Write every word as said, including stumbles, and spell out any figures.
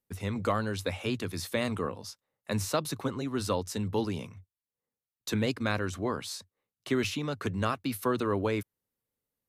with him garners the hate of his fangirls and subsequently results in bullying. To make matters worse, Kirishima could not be further away